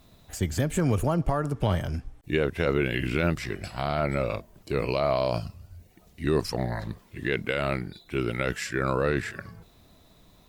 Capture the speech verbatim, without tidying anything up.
Tax exemption was one part of the plan. You have to have an exemption high enough to allow your farm to get down to the next generation.